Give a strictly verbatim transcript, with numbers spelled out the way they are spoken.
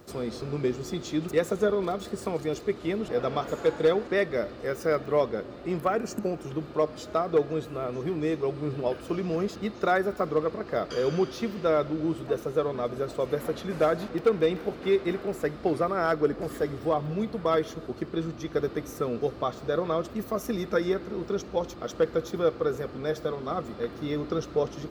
no mesmo sentido. E essas aeronaves, que são aviões pequenos, é da marca Petrel, pega essa droga em vários pontos do próprio estado, alguns na, no Rio Negro, alguns no Alto Solimões, e traz essa droga para cá. É o motivo da, do uso dessas aeronaves é a sua versatilidade e também porque ele consegue pousar na água, ele consegue voar muito baixo, o que prejudica a detecção por parte da aeronáutica e facilita aí o transporte. A expectativa, por exemplo, nesta aeronave é que o transporte de